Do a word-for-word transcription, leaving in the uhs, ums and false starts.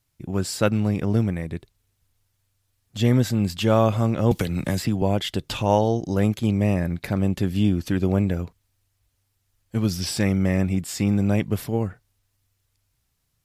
was suddenly illuminated. Jameson's jaw hung open as he watched a tall, lanky man come into view through the window. It was the same man he'd seen the night before.